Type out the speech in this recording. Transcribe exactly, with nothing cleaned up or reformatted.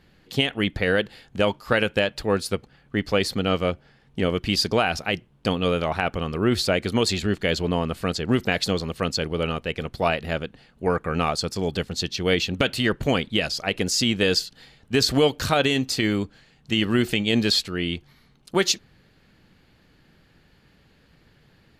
can't repair it, they'll credit that towards the replacement of a, you know, of a piece of glass. I don't know that that'll happen on the roof side, because most of these roof guys will know on the front side. RoofMax knows on the front side whether or not they can apply it and have it work or not. So it's a little different situation. But to your point, yes, I can see this. This will cut into the roofing industry, which